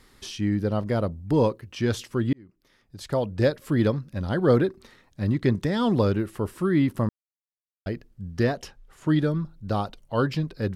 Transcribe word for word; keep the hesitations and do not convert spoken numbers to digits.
you, then I've got a book just for you. It's called Debt Freedom, and I wrote it, and you can download it for free from debt freedom dot argent advisors